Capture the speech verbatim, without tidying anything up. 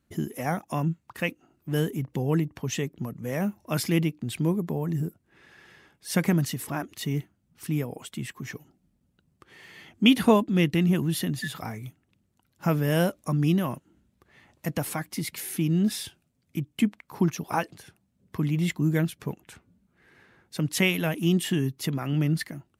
er omkring, hvad et borgerligt projekt måtte være, og slet ikke den smukke borgerlighed, så kan man se frem til flere års diskussion. Mit håb med den her udsendelsesrække har været at minde om, at der faktisk findes et dybt kulturelt politisk udgangspunkt, som taler entydigt til mange mennesker,